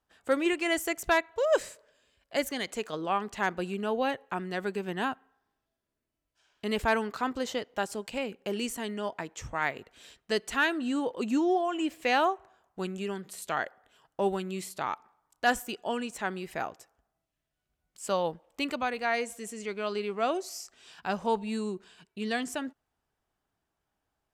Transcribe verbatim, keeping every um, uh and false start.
For me to get a six pack, woof, it's going to take a long time. But you know what? I'm never giving up. And if I don't accomplish it, that's okay. At least I know I tried. The time you you only fail when you don't start or when you stop. That's the only time you failed. So think about it, guys. This is your girl, Lady Rose. I hope you you learned something.